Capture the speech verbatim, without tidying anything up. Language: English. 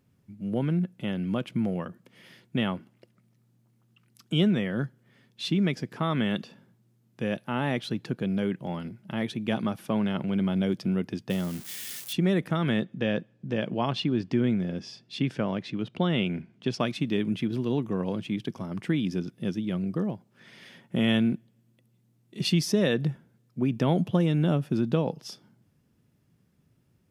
woman, and much more. Now, in there, she makes a comment that I actually took a note on. I actually got my phone out and went in my notes and wrote this down. She made a comment that, that while she was doing this, she felt like she was playing, just like she did when she was a little girl and she used to climb trees as, as a young girl. And she said, we don't play enough as adults.